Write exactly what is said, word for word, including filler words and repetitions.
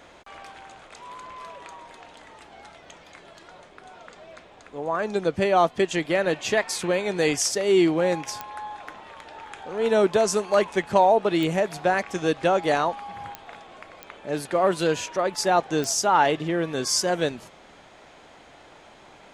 The wind and the payoff pitch again, a check swing, and they say he wins. Marino doesn't like the call, but he heads back to the dugout as Garza strikes out this side here in the seventh.